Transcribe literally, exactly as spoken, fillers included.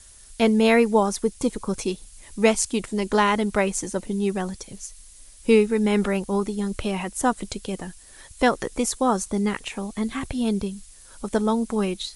and Mary was, with difficulty, rescued from the glad embraces of her new relatives, who, remembering all the young pair had suffered together, felt that this was the natural and happy ending of the long voyage